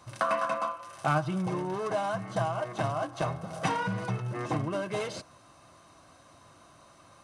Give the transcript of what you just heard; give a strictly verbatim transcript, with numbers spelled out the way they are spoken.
A signora, ciao ciao ciao, sulla che